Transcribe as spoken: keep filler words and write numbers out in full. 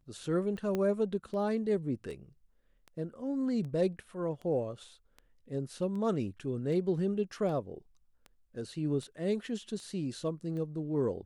The servant, however, declined everything, and only begged for a horse and some money to enable him to travel, as he was anxious to see something of the world.